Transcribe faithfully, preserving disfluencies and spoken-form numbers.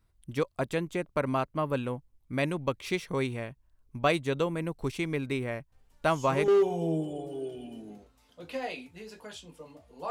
ਜੋ ਅਚਨਚੇਤ ਪਰਮਾਤਮਾ ਵੱਲੋਂ ਮੈਨੂੰ ਬਖਸ਼ਿਸ਼ ਹੋਈ ਹੈ, ਬਈ ਜਦੋਂ ਮੈਨੂੰ ਖੁਸ਼ੀ ਮਿਲਦੀ ਹੈ ਤਾਂ Waheguru. Okay, here's a question from